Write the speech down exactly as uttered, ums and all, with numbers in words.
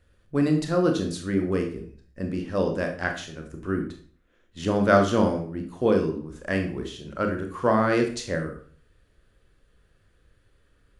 When intelligence reawakened and beheld that action of the brute, Jean Valjean recoiled with anguish and uttered a cry of terror.